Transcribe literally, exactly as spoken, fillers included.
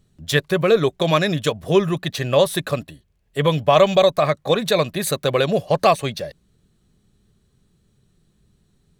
ଯେତେବେଳେ ଲୋକମାନେ ନିଜ ଭୁଲ୍‌ରୁ କିଛି ନ ଶିଖନ୍ତି ଏବଂ ବାରମ୍ବାର ତାହା କରିଚାଲନ୍ତି, ସେତେବେଳେ ମୁଁ ହତାଶ ହୋଇଯାଏ।